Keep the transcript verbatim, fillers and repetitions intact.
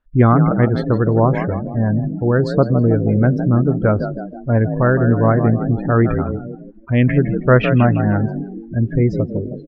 Beyond, I discovered a washroom, and, aware suddenly of the immense amount of dust I had acquired in the ride in from Tarrytown, I entered fresh in my hands and face upwards.